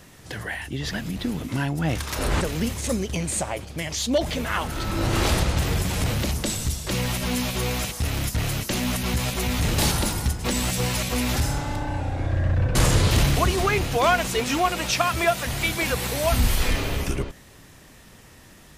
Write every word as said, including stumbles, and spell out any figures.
The rat. You just let me do it my way. Delete from the inside, man. Smoke him out. What are you waiting for, honestly? You wanted to chop me up and feed me the pork?